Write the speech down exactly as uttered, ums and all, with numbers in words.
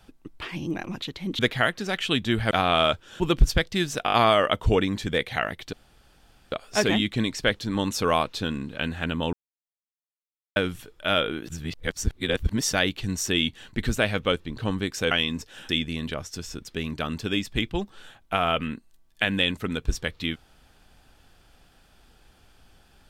paying that much attention. The characters actually do have, uh, well, the perspectives are according to their character. So okay. you can expect Montserrat and, and Hannah Mulder have uh, they can see, because they have both been convicts, they can see the injustice that's being done to these people. Um, and then from the perspective